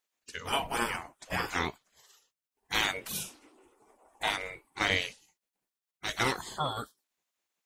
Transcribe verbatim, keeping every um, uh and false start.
to oh, wow. work out. And, and I, I got hurt